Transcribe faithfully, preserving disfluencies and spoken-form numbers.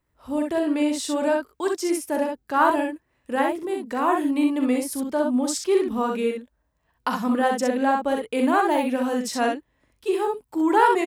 होटलमे शोरक उच्च स्तरक कारण रातिमे गाढ़ निन्नमे सूतब मोश्किल भऽ गेल, आ हमरा जगला पर एना लागि रहल छल कि हम कूड़ामे